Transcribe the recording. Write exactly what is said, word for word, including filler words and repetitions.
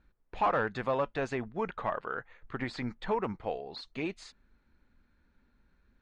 Potter developed as a woodcarver, producing totem poles, gates,